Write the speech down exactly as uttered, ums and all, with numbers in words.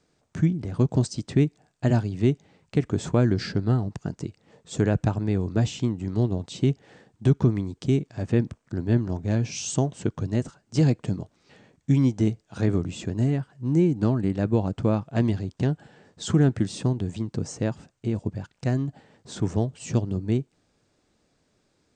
puis les reconstituer à l'arrivée, quel que soit le chemin emprunté. Cela permet aux machines du monde entier de communiquer avec le même langage sans se connaître directement. Une idée révolutionnaire née dans les laboratoires américains sous l'impulsion de Vinto Cerf et Robert Kahn, souvent surnommés